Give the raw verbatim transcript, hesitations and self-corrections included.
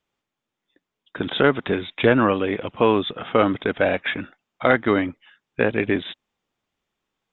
Conservatives generally oppose affirmative action, arguing that it is